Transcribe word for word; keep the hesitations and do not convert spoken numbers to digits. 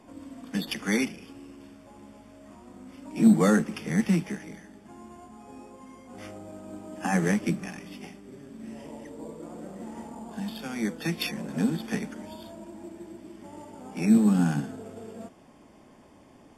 Mister Grady, you were the caretaker here. I recognize you. I saw your picture in the newspapers. You, uh...